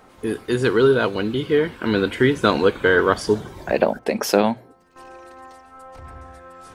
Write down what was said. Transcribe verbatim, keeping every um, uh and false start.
Is, is it really that windy here? I mean, the trees don't look very rustled. I don't think so.